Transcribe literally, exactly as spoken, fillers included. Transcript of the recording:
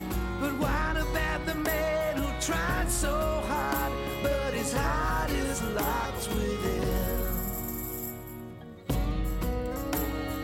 But what about the man who tried so hard, but his heart is locked within?